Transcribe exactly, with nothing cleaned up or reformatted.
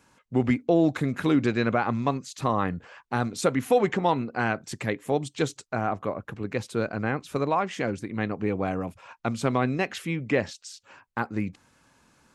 will be all concluded in about a month's time. Um, so before we come on uh, to Kate Forbes, just uh, I've got a couple of guests to announce for the live shows that you may not be aware of. Um, so my next few guests at the